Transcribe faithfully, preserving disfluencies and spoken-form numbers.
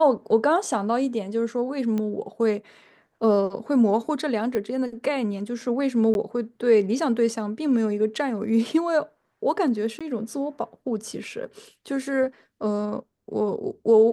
哦，我刚刚想到一点，就是说为什么我会，呃，会模糊这两者之间的概念，就是为什么我会对理想对象并没有一个占有欲，因为我感觉是一种自我保护，其实就是，呃，我我我